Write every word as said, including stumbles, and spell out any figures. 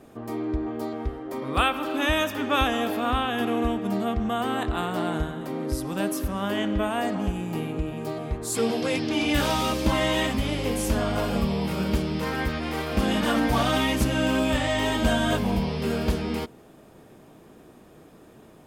Life will pass me by if I don't open up my eyes. Well, that's fine by me. So wake me up when it's not over, when I'm wiser and I'm older.